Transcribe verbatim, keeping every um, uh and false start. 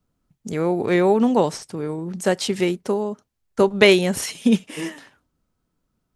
Eu, eu não gosto, eu desativei e tô, tô bem assim.